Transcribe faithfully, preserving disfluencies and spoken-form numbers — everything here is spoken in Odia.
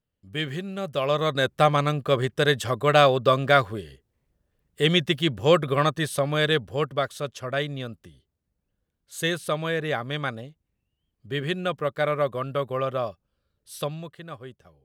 ବିଭିନ୍ନ ଦଳର ନେତାମାନଙ୍କ ଭିତରେ ଝଗଡ଼ା ଓ ଦଙ୍ଗା ହୁଏ, ଏମିତିକି ଭୋଟ ଗଣତି ସମୟରେ ଭୋଟ ବାକ୍ସ ଛଡ଼ାଇ ନିଅନ୍ତି। ସେ ସମୟରେ ଆମେମାନେ ବିଭିନ୍ନ ପ୍ରକାରର ଗଣ୍ଡଗୋଳର ସମ୍ମୁଖୀନ ହୋଇଥାଉ।